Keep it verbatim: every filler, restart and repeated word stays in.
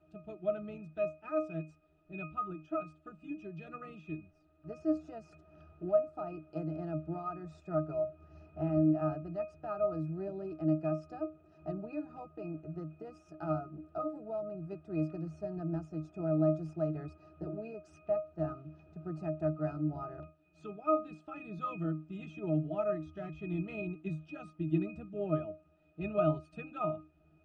to put one of Maine's best assets in a public trust for future generations. This is just one fight in, in a broader struggle. And uh, the next battle is really in Augusta. And we are hoping that this um, overwhelming victory is going to send a message to our legislators that we expect them to protect our groundwater. So while this fight is over, the issue of water extraction in Maine is just beginning to boil. In Wells, Tim Goff,